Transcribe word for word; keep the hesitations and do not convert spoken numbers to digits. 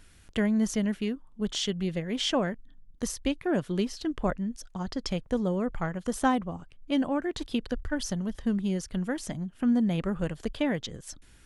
During this interview, which should be very short, the speaker of least importance ought to take the lower part of the sidewalk in order to keep the person with whom he is conversing from the neighborhood of the carriages.